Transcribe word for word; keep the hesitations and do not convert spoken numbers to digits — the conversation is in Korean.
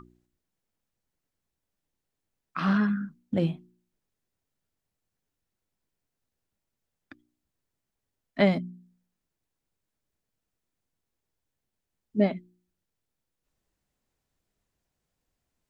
아, 네. 네. 네.